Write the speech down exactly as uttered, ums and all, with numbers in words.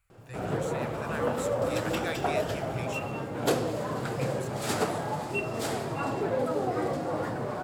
Thank you, Sam. And then I also get, I think I get impatient.